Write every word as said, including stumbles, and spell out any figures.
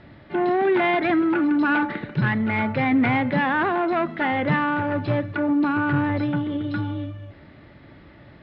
మూలరెమ్మ అనగనగా ఒక రాజకుమారి.